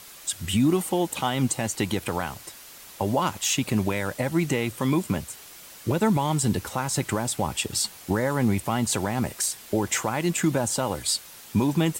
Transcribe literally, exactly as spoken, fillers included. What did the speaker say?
It's a beautiful, time-tested gift around. A watch she can wear every day for movement. Whether mom's into classic dress watches, rare and refined ceramics, or tried-and-true bestsellers, Movement